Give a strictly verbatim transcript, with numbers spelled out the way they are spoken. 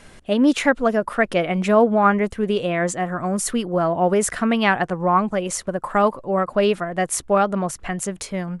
Amy chirped like a cricket, and Jo wandered through the airs at her own sweet will, always coming out at the wrong place with a croak or a quaver that spoiled the most pensive tune.